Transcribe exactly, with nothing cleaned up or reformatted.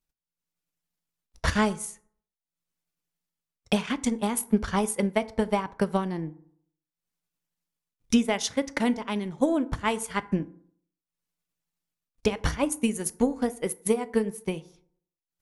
Preis. Er hat den ersten Preis im Wettbewerb gewonnen. Dieser Schritt könnte einen hohen Preis hatten. Der Preis dieses Buches ist sehr günstig.